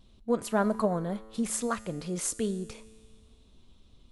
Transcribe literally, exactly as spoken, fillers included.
Once round the corner, he slackened his speed.